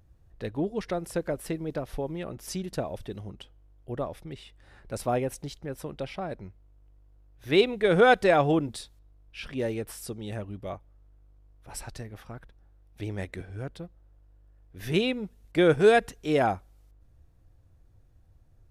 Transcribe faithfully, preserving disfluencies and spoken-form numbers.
Der Guru stand circa zehn Meter vor mir und zielte auf den Hund. Oder auf mich. Das war jetzt nicht mehr zu unterscheiden. »Wem gehört der Hund?« schrie er jetzt zu mir herüber. Was hat er gefragt? Wem er gehörte? »Wem gehört er?«